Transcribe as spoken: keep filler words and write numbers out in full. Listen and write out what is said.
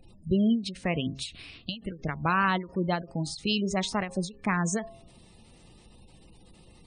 bem diferente. Entre o trabalho, cuidado com os filhos e as tarefas de casa,